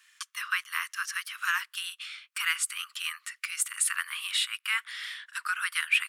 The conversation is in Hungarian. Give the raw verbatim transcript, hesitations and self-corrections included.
De hogy látod, hogyha valaki keresztényként küzd ezzel a nehézséggel, akkor hogyan segít?